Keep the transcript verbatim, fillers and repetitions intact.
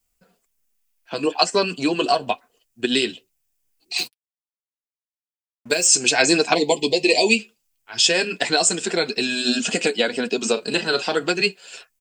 هنروح اصلا يوم الاربع بالليل، بس مش عايزين نتحرك برضو بدري قوي، عشان احنا اصلا الفكره الفكره كان- يعني كانت ايه بالظبط، ان احنا نتحرك بدري